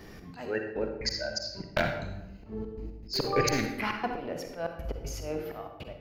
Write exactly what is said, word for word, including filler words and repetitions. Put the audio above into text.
What, what makes sense? Yeah. So it's a fabulous birthday so far.